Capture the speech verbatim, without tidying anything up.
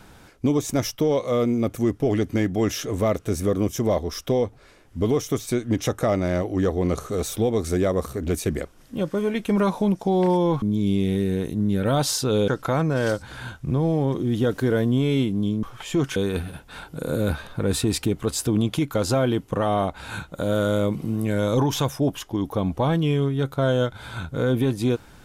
Ну вось на што, на твой погляд, найбольш варта звярнуць увагу? Што было штосьці нечаканае ў ягоных словах, заявах для цябе? Не, по вялікім рахунку не, не раз чаканае, ну, як і раней, не все э, э, расійскія прадстаўнікі казалі пра э, русафобскую кампанію, якая э, вядзе.